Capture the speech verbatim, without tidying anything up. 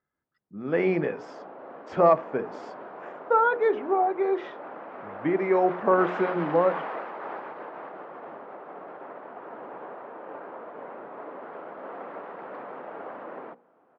leanest, toughest, thuggish, ruggish, video person, lunch.